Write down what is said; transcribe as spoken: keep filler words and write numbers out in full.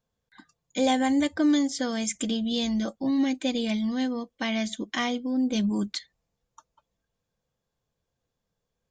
La banda comenzó escribiendo un material nuevo para su álbum debut.